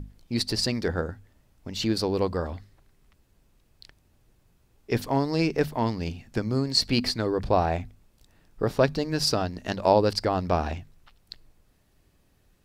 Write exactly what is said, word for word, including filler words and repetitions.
used to sing to her when she was a little girl. If only, if only, the moon speaks no reply, reflecting the sun and all that's gone by.